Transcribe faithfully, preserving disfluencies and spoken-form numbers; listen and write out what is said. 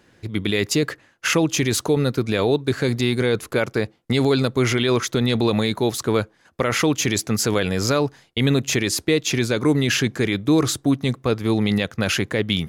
библиотек, шел через комнаты для отдыха, где играют в карты, невольно пожалел, что не было Маяковского, прошел через танцевальный зал, и минут через пять через огромнейший коридор спутник подвел меня к нашей кабине.